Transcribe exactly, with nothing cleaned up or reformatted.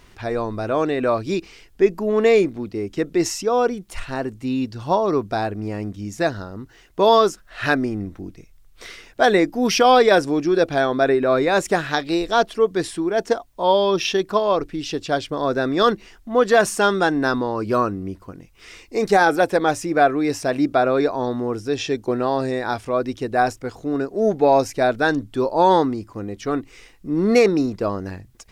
پیامبران الهی به گونه‌ای بوده که بسیاری تردیدها رو برمی‌انگیزه هم باز همین بوده. بله، گوشه‌ای از وجود پیامبر الهی است که حقیقت رو به صورت آشکار پیش چشم آدمیان مجسم و نمایان میکنه. این که حضرت مسیح بر روی صلیب برای آمرزش گناه افرادی که دست به خون او باز کردن دعا میکنه، چون نمیدانند